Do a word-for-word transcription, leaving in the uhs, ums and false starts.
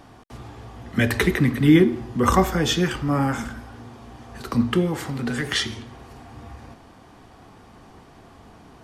Met knikkende knieën begaf hij zich naar het kantoor van de directie.